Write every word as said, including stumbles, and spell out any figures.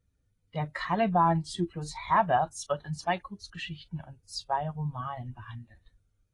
Der Caleban-Zyklus Herberts wird in zwei Kurzgeschichten und zwei Romanen behandelt.